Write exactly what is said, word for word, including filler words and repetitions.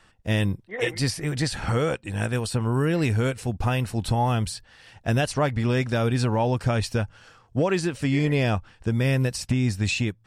And yeah. it just it just hurt, you know. There were some really hurtful, painful times. And that's rugby league, though. It is a roller coaster. What is it for you now, the man that steers the ship?